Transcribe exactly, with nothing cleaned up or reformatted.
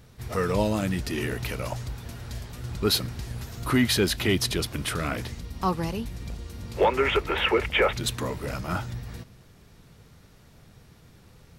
Heard all I need to hear, kiddo. Listen, Krieg says Kate's just been tried. Already? Wonders of the Swift Justice program, huh?